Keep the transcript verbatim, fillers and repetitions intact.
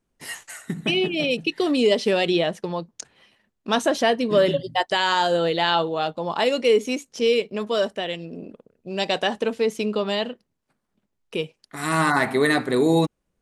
¿Qué, qué comida llevarías? Como más allá tipo de lo enlatado, el agua, como algo que decís, che, no puedo estar en una catástrofe sin comer, ¿qué? Ah, qué buena pregunta.